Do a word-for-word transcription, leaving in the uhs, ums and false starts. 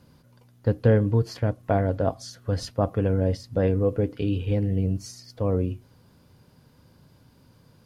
The term "bootstrap paradox" was popularized by Robert A. Heinlein's story.